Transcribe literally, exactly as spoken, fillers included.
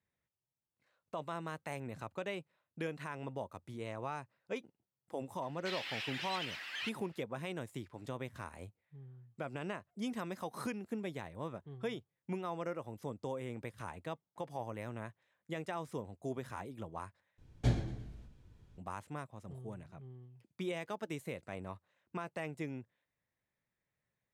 ต่อมามาแตงเนี่ยครับก็ได้เดินทางมาบอกกับปีแอร์ว่าเอ้ยผมขอมรดกของคุณพ่อเนี่ยที่คุณเก็บไว้ให้หน่อยสิผมจะเอาไปขายแบบนั้นน่ะยิ่งทำให้เขาขึ้นขึ้นไปใหญ่ว่าแบบเฮ้ยมึงเอามรดกของส่วนตัวเองไปขายก็ก็พอแล้วนะยังจะเอาส่วนของกูไปขายอีกเหรอวะบาสมากพอสมควรนะครับปีแอร์ก็ปฏิเสธไปเนาะมาแตงจึง